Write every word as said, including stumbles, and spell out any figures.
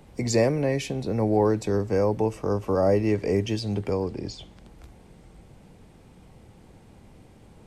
Examinations and awards are available for a variety of ages and abilities.